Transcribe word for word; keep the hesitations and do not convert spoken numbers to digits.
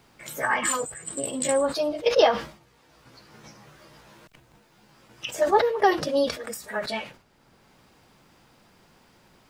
So I hope you enjoy watching the video. So what I'm going to need for this project